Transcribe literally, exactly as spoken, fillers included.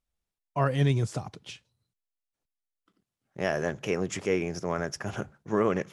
are ending in stoppage. Yeah, then Caitlin Chookagian is the one that's going to ruin it